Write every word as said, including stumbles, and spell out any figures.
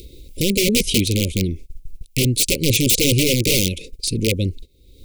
"I'm going with you," said Half of them. "And Step-Mother shall stay here on guard," said Robin.